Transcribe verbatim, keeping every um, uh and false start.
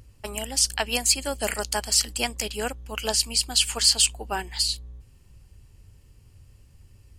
españolas habían sido derrotadas el día anterior por las mismas fuerzas cubanas.